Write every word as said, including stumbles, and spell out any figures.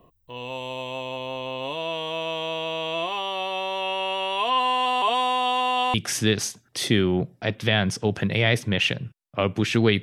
exists to advance OpenAI's mission， 而不是为